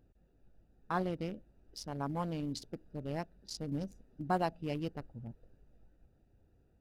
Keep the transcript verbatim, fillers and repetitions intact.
Halere, Salamone inspektoreak, zenez, badaki haietako bat.